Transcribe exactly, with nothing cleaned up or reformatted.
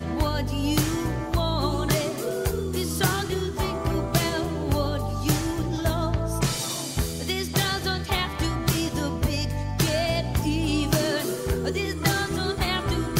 What you wanted, this song to think about what you lost. This doesn't have to be the big get even. This doesn't have to